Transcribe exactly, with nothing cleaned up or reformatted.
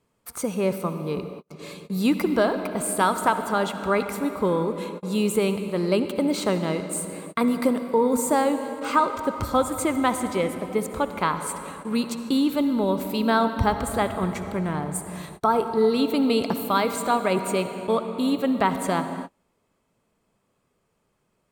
to hear from you. You can book a self-sabotage breakthrough call using the link in the show notes, and you can also help the positive messages of this podcast reach even more female purpose-led entrepreneurs by leaving me a five-star rating, or even better,